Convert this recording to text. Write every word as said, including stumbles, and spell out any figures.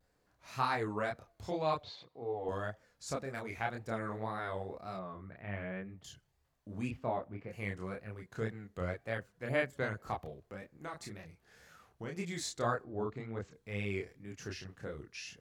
high rep pull-ups or something that we haven't done in a while, um, and we thought we could handle it and we couldn't, but there there has been a couple, but not too many. When did you start working with a nutrition coach?